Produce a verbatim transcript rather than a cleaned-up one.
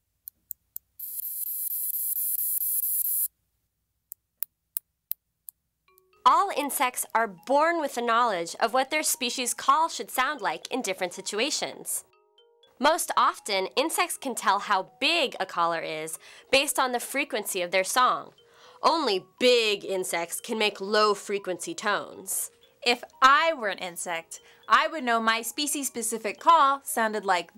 All insects are born with the knowledge of what their species' call should sound like in different situations. Most often, insects can tell how big a caller is based on the frequency of their song. Only big insects can make low-frequency tones. If I were an insect, I would know my species-specific call sounded like